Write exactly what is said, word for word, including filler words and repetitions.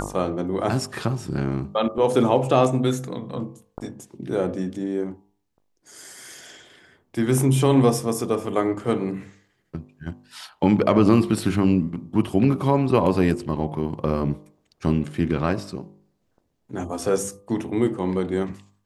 zahlen, wenn du, Das ist krass, ja. wenn du auf den Hauptstraßen bist und, und die, ja, die, die, die wissen schon, was, was sie da verlangen können. Ja. Und, aber sonst bist du schon gut rumgekommen, so, außer jetzt Marokko. Ähm, schon viel gereist, so. Na, was heißt gut rumgekommen bei dir?